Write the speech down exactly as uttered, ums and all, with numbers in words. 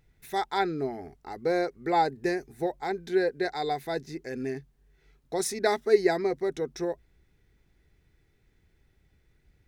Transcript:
fa anɔ abe blaade vɔ adre ɖe alafa dzi ene. Kɔsiɖa ƒe yame ƒe tɔtrɔ